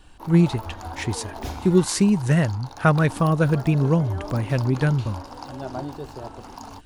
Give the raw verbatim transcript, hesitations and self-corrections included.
"Read it," she said. "You will see then how my father had been wronged by Henry Dunbar."